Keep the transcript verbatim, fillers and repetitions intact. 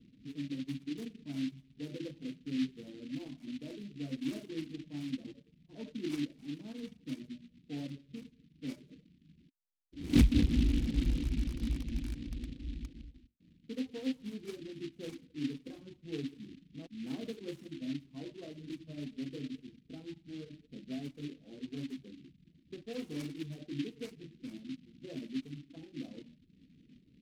You can get into this point whether the pressure is there or not. And that is why we are going to find out how to use analyze change for fixed pressure. So the first use we are going to check is the transverse use. Now, now the question comes how to identify whether this is transverse, sagittal or vertical use. So for that we have to look at the stand where we can find out